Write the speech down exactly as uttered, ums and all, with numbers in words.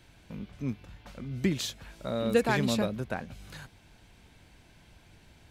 більш, скажімо, да, детально.